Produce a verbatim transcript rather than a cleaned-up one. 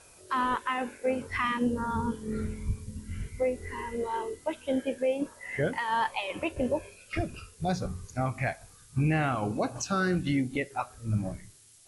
uh, every time uh, every time uh, watching T V uh, and reading books. Good, nice one. Okay. Now, what time do you get up in the morning?